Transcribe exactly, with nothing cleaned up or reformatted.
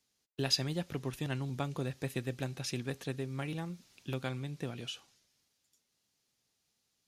Las semillas proporcionan un banco de especies de plantas silvestres de Maryland localmente valioso.